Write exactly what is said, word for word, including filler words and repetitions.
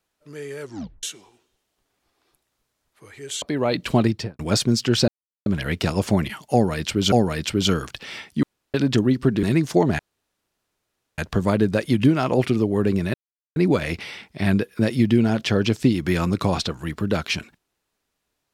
may ever so. For his copyright twenty ten, Westminster Seminary, California. All rights reserved. All rights reserved. You are permitted to reproduce in any format, provided that you do not alter the wording in any way, and that you do not charge a fee beyond the cost of reproduction.